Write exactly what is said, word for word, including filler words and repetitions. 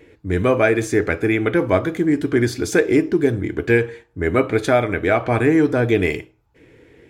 මෙම වෛරසය පැතිරීමට වගකිව යුතු පිරිස් ලෙස ඒත්තු ගැන්වීමට මෙම ප්‍රචාරණ ව්‍යාපාරය යොදාගෙනේ.